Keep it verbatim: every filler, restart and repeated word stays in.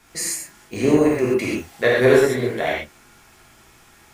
u into t, that velocity of time.